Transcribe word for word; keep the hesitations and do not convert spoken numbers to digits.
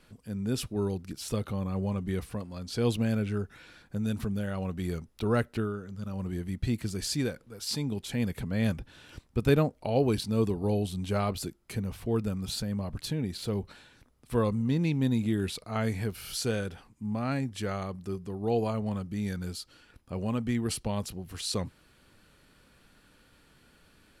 in this world get stuck on, I want to be a frontline sales manager, and then from there I want to be a director, and then I want to be a V P, because they see that, that single chain of command, but they don't always know the roles and jobs that can afford them the same opportunity. So for a many, many years, I have said my job, the, the role I want to be in is I want to be responsible for something.